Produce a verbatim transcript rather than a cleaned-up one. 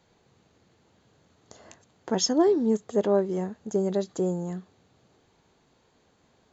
пожелай мне здоровья день рождения